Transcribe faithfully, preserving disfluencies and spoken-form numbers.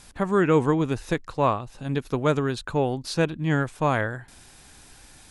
Cover it over with a thick cloth, and if the weather is cold, set it near a fire.